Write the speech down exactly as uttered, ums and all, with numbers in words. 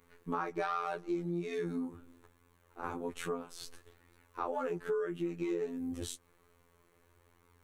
My God, in you I will trust. I want to encourage you again, just